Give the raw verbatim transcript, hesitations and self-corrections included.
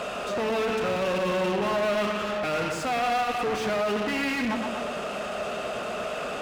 and sorrow shall be mine.